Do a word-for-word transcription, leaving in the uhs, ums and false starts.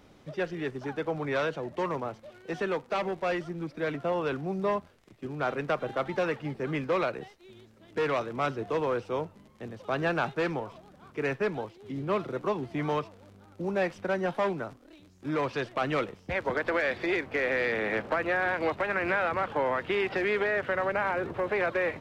y diecisiete comunidades autónomas. Es el octavo país industrializado del mundo y tiene una renta per cápita de quince mil dólares. Pero además de todo eso, en España nacemos, crecemos y nos reproducimos una extraña fauna, los españoles. Eh, pues qué te voy a decir, que España, como España no hay nada, majo. Aquí se vive fenomenal, pues fíjate.